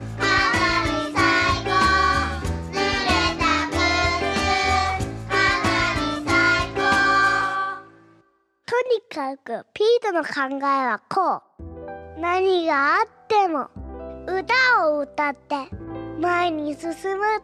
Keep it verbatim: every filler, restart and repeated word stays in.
하나님 살고 눈에 담은 하나님 살고とにかくピートの考えはこう。何があっても歌を歌って前に進む